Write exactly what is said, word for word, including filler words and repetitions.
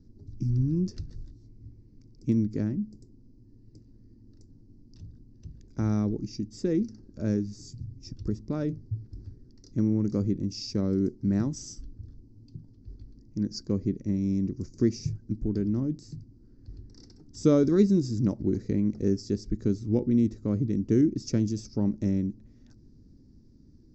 End end game. Uh, what you should see is you should press play, and we want to go ahead and show mouse, and let's go ahead and refresh imported nodes. So the reason this is not working is just because what we need to go ahead and do is change this from an